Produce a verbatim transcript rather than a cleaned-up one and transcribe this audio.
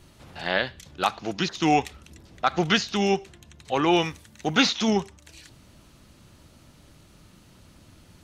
Hä? Lack, wo bist du? Lack, wo bist du? Olom, wo bist du?